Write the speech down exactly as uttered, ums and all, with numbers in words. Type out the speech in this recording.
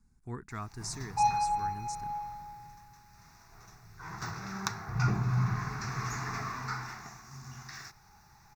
Fort dropped his seriousness for an instant.